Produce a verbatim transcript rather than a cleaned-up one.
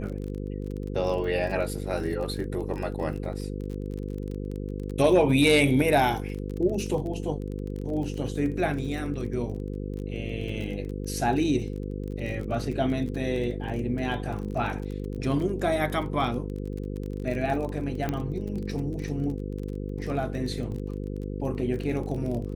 Todo bien, gracias a Dios. ¿Y tú qué me cuentas? Todo bien, mira, justo, justo, justo, estoy planeando yo eh, salir, eh, básicamente a irme a acampar. Yo nunca he acampado, pero es algo que me llama mucho, mucho, mucho la atención, porque yo quiero como